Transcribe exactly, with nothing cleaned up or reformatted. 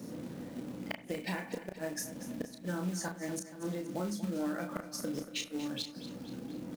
As they packed their bags, the tsunami sirens sounded once more across the blue shores.